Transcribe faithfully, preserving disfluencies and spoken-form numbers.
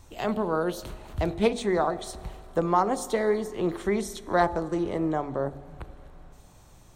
emperors, and patriarchs, the monasteries increased rapidly in number.